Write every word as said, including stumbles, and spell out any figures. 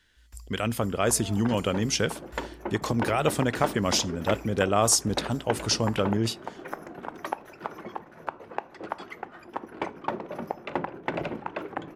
mit Anfang dreißig, ein junger Unternehmenschef. Wir kommen gerade von der Kaffeemaschine. Da hat mir der Lars mit handaufgeschäumter Milch